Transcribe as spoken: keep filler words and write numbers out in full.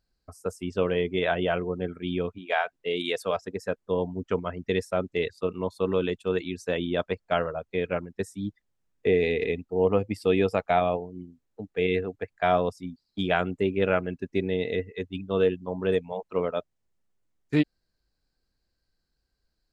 así sobre que hay algo en el río gigante y eso hace que sea todo mucho más interesante. Eso no solo el hecho de irse ahí a pescar, ¿verdad? Que realmente sí, eh, en todos los episodios sacaba un, un pez, un pescado así gigante que realmente tiene, es, es digno del nombre de monstruo, ¿verdad? Sí,